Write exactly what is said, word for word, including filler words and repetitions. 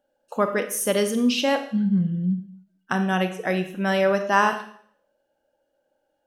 corporate citizenship. Mm-hmm. I'm not, ex- are you familiar with that?